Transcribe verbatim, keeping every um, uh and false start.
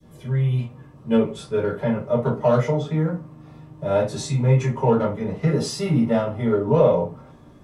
three notes that are kind of upper partials here. Uh, it's a C major chord. I'm going to hit a C down here low,